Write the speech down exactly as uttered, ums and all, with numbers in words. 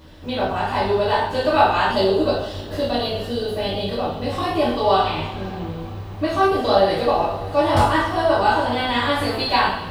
มีแบบว่าถ่ายรูปไว้แหละก็แบบว่าถ่ายรูปคือแบบคือประเด็นคือแฟนเองก็แบบไม่ค่อยเตรียมตัวไงไม่ค่อยเตรียมตัวเลยก็บอกก็ถ่ายว่าอ่ะเธอแบบว่าเขาจะแน่นะอ่ะเซลฟี่กัน